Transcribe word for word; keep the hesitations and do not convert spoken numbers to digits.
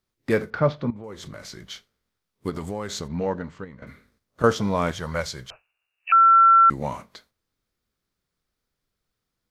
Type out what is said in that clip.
Get a custom voice message with the voice of Morgan Freeman. Personalize your message you want.